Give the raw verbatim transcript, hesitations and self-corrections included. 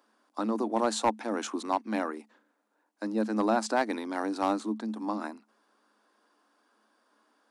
I know that what I saw perish was not Mary, and yet in the last agony Mary's eyes looked into mine.